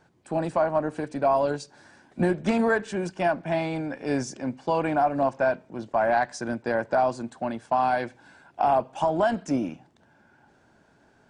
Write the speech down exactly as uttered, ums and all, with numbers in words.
two thousand five hundred fifty dollars. Newt Gingrich, whose campaign is imploding, I don't know if that was by accident there, one thousand twenty-five dollars. Uh, Pawlenty,